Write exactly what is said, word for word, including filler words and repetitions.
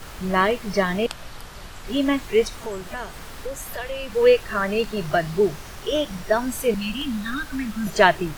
Light जाने ही मैं fridge खोलता तो सड़े हुए खाने की बदबू एकदम से मेरी नाक में घुस जाती।